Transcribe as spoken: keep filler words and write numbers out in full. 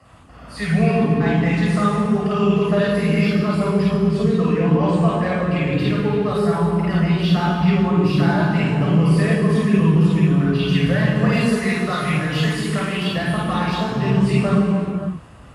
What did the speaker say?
Segundo, a interdição do produto oferece risco na saúde do consumidor. E é o nosso papel de emitir a população e também estar de olho, estar atento. Então, você, consumidor, consumidora, que tiver conhecimento da venda especificamente dessa pasta, denuncie para o